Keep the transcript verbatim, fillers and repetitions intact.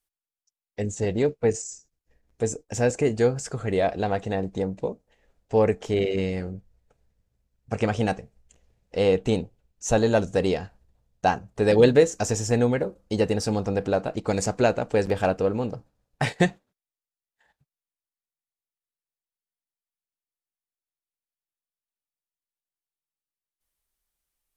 ¿En serio? Pues, pues, ¿sabes qué? Yo escogería la máquina del tiempo porque, porque imagínate, eh, Tin, sale la lotería, tan, te devuelves, haces ese número y ya tienes un montón de plata y con esa plata puedes viajar a todo el mundo.